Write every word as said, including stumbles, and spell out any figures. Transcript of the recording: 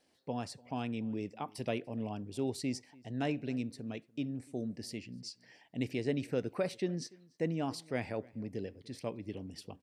by supplying him with up-to-date online resources, enabling him to make informed decisions. And if he has any further questions, then he asks for our help and we deliver, just like we did on this one.